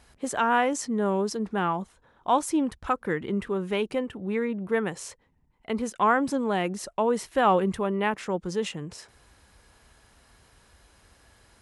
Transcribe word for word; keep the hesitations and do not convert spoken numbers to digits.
His eyes, nose, and mouth all seemed puckered into a vacant, wearied grimace, and his arms and legs always fell into unnatural positions.